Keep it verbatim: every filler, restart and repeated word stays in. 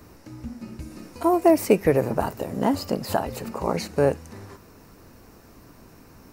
Oh, they're secretive about their nesting sites, of course, but